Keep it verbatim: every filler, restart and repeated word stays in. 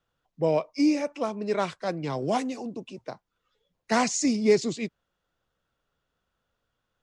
bahwa Ia telah menyerahkan nyawanya untuk kita. Kasih Yesus itu